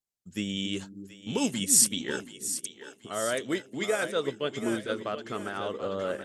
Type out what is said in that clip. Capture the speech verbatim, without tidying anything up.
the, the movie sphere. All right, we we got to tell a bunch of movies that's about to come out. Uh,